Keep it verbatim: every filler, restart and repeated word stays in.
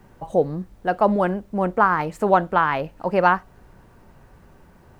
ผมแล้วก็ม้วนม้วนปลายสวอนปลายโอเคปะ